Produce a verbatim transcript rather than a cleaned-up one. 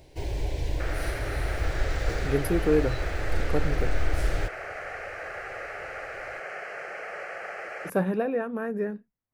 جنسيته ايه ده؟ فكرني كده. سهلها لي يا عم عادي يعني.